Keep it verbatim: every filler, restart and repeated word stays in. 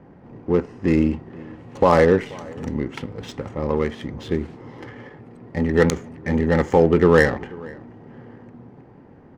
with the pliers. Let me move some of this stuff out of the way so you can see. And you're going to and you're going to fold it around.